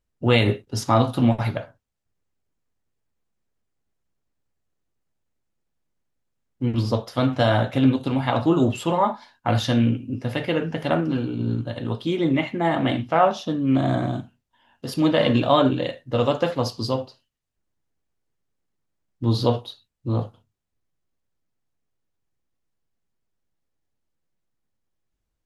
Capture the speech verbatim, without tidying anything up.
وارد، بس مع دكتور محي بقى. بالظبط، فانت كلم دكتور محي على طول وبسرعه، علشان انت فاكر انت كلام ال- الوكيل ان احنا ما ينفعش ان اسمه إيه ده ال- اه الدرجات تخلص. بالظبط بالظبط بالظبط.